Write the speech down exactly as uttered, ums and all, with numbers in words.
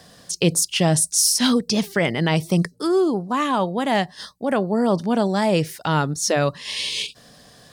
It's just so different. And I think, ooh, wow, what a, what a world, what a life. Um, so